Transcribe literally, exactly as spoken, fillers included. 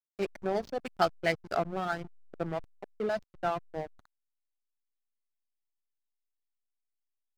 It can also be calculated online for the more popular Star form.